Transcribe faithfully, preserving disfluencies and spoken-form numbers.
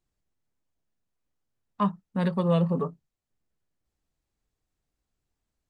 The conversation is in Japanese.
あ、なるほど、なるほど。